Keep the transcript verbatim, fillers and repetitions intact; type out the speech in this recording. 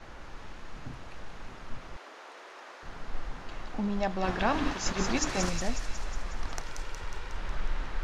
У меня была грамота, серебристая медаль.